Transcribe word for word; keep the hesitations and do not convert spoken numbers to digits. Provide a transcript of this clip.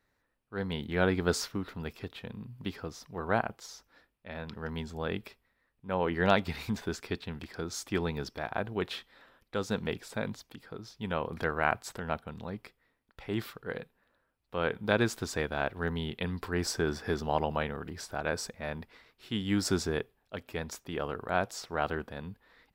Remy, you gotta give us food from the kitchen because we're rats. And Remy's like, no, you're not getting into this kitchen because stealing is bad, which doesn't make sense because, you know, they're rats. They're not gonna like pay for it. But that is to say that Remy embraces his model minority status and he uses it against the other rats rather than